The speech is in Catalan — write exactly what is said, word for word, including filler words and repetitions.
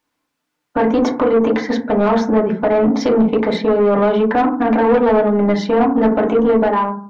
Partits polítics espanyols de diferent significació ideològica han rebut la denominació de Partit Liberal.